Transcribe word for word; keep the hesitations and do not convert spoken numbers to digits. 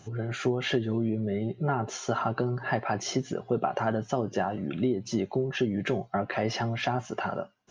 有人说是由于梅纳茨哈根害怕妻子会把他的造假与劣迹公之于众而开枪杀死他的。